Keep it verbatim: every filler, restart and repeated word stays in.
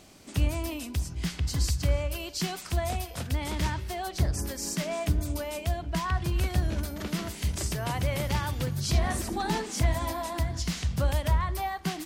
games to state your claim, and I feel just the same way about you. Started out with just one touch, but I never